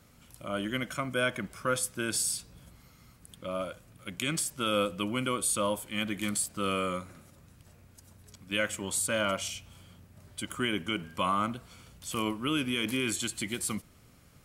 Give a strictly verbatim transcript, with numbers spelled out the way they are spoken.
Uh, you're going to come back and press this uh, against the, the window itself and against the, the actual sash to create a good bond. So really the idea is just to get some